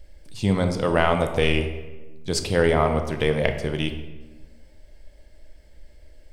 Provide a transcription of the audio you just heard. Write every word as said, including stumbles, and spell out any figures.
humans around that they just carry on with their daily activity.